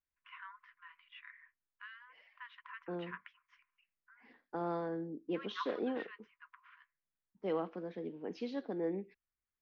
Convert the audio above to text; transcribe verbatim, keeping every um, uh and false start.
嗯嗯，也不是，因为对我要负责设计部分，其实可能